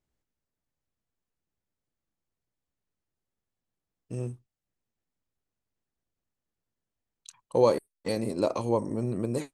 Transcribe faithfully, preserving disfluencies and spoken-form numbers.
مم. هو يعني لا، هو من من ناحية